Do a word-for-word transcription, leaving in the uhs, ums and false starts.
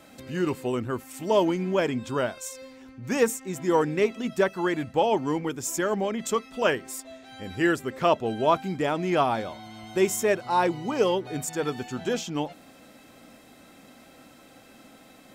beautiful in her flowing wedding dress. This is the ornately decorated ballroom where the ceremony took place. And here's the couple walking down the aisle. They said, "I will," instead of the traditional